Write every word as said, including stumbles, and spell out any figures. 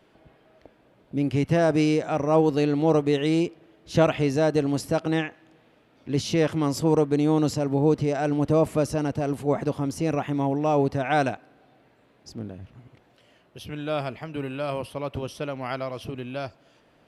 من كتاب الروض المربع شرح زاد المستقنع للشيخ منصور بن يونس البهوتي المتوفى سنة ألف وواحد وخمسين رحمه الله تعالى. بسم الله الرحمن الرحيم. بسم الله، الحمد لله والصلاة والسلام على رسول الله